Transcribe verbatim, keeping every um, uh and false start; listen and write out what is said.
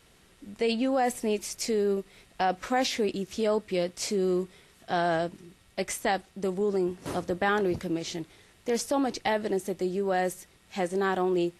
The U S needs to uh, pressure Ethiopia to uh, accept the ruling of the Boundary Commission. There's so much evidence that the U S has not only